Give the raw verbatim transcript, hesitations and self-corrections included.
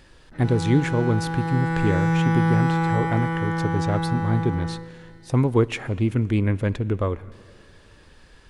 And as usual, when speaking of Pierre, she began to tell anecdotes of his absent-mindedness, some of which had even been invented about him.